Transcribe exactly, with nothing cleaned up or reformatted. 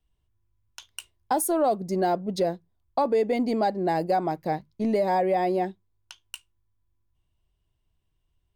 Aso Rock dị n'Abuja, ọ bụ ebe ndị mmadụ na-aga maka ilegharị anya.